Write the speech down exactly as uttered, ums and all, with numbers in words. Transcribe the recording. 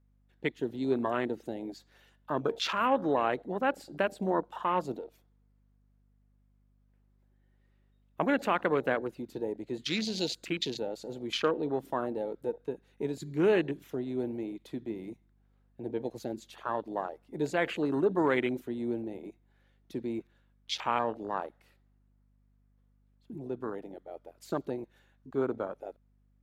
picture view in mind of things. Um, but childlike, well, that's that's more positive. I'm going to talk about that with you today because Jesus teaches us, as we shortly will find out, that the, it is good for you and me to be, in the biblical sense, childlike. It is actually liberating for you and me to be childlike. Something liberating about that, something good about that.